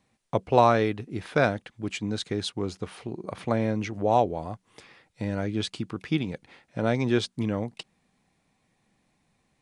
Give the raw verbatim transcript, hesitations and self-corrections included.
applied effect, which in this case was the fl flange wah-wah, and I just keep repeating it. And I can just, you know,